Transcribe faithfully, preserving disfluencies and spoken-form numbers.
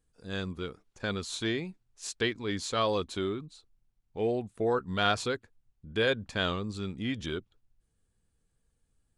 and the Tennessee, stately solitudes, old Fort Massac, dead towns in Egypt,